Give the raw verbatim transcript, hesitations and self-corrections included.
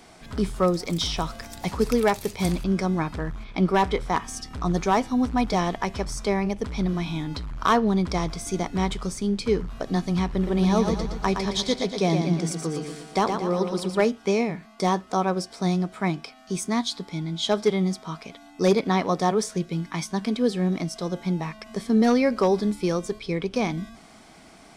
He froze in shock. I quickly wrapped the pin in gum wrapper and grabbed it fast. On the drive home with my dad, I kept staring at the pin in my hand. I wanted Dad to see that magical scene too, but nothing happened when he held it. I touched it again in disbelief. That world was right there. Dad thought I was playing a prank. He snatched the pin and shoved it in his pocket. Late at night while Dad was sleeping, I snuck into his room and stole the pin back. The familiar golden fields appeared again.